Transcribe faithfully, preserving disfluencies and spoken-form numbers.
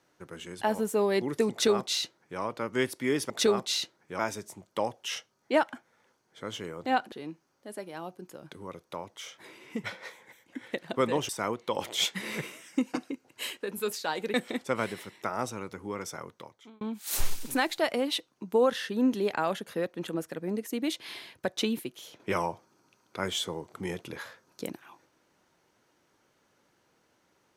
Also so ein Dutsch. Ja, da würde es bei uns... Dutsch. Ja, das ist jetzt ein Dutsch. Ja. Ist auch schön, oder? Ja, schön. Das sage ich auch ab und zu. Der hure Dutsch. Aber noch Sau-Dutsch. Das ist so eine Steigerung. So wäre der Vertaser der hure Sau-Dutsch. Mhm. Das nächste hast du wahrscheinlich auch schon gehört, wenn du schon mal in Graubünden warst. Pazifik. Ja, das ist so gemütlich. Genau.